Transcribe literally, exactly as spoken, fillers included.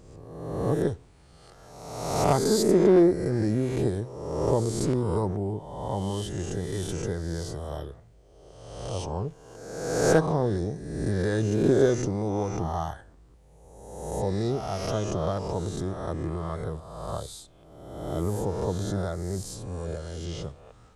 In the U K, property doubled almost between eight to twelve years in value. That's one. Secondly, if they're educated to know what to buy. For me, I try to buy property at below market price. I look for property that needs modernization.